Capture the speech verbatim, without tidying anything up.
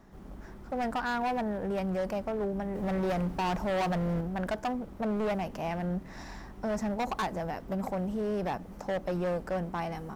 คือมันก็อ้างว่ามันเรียนเยอะแกก็รู้มันมันเรียนปอโทมันมันก็ต้องมันเรียนไหนแกมันเออฉันก็อาจจะแบบเป็นคนที่แบบโทรไปเยอะเกินไปแหละมั้ง